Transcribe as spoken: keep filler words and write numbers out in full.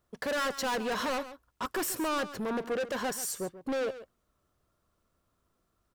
शङ्कराचार्यः अकस्मात् मम पुरतः स्वप्ने